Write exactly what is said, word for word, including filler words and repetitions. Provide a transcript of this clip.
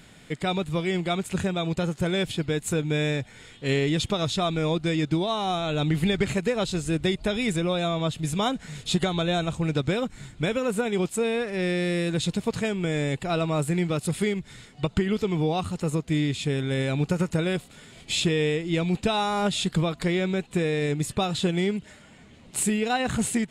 כמה דברים, גם אצלכם בעמותת עטלף, שבעצם אה, אה, יש פרשה מאוד אה, ידועה על המבנה בחדרה, שזה די טרי, זה לא היה ממש מזמן, שגם עליה אנחנו נדבר. מעבר לזה אני רוצה אה, לשתף אתכם, אה, קהל המאזינים והצופים, בפעילות המבורכת הזאת של אה, עמותת עטלף, שהיא עמותה שכבר קיימת אה, מספר שנים, צעירה יחסית,